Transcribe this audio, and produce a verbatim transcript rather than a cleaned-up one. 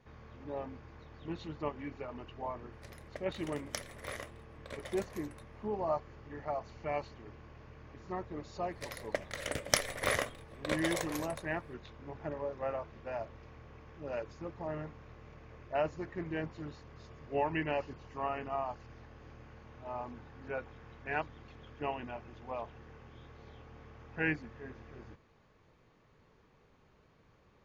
Um, boosters don't use that much water, especially when, but this can cool off your house faster. It's not going to cycle so much. And you're using less amperage no matter what right off the bat. Look at that, it's still climbing. As the condenser's warming up, it's drying off. Um, you got amp going up as well. Crazy, crazy, crazy.